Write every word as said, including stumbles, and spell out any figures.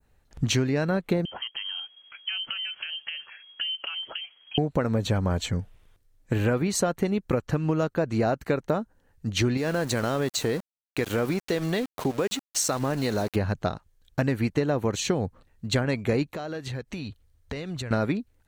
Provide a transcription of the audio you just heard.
જુલિયાના કેમ? હું પણ મજામાં છું. રવિ સાથેની પ્રથમ મુલાકાત યાદ કરતા જુલિયાના જણાવે છે કે રવિ તેમને ખૂબ જ સામાન્ય લાગ્યા હતા અને વીતેલા વર્ષો જાણે ગઈકાલ જ હતી તેમ જણાવી